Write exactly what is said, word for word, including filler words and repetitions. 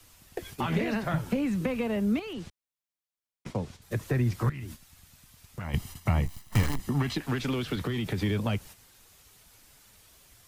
On his yeah, terms. He's bigger than me. Oh, instead he's greedy. Right, right. Yeah. Richard, Richard Lewis was greedy because he didn't like